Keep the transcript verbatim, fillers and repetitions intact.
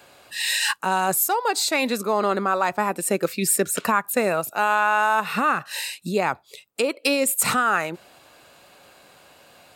Uh, so much change is going on in my life. I had to take a few sips of cocktails. Uh-huh. Yeah, it is time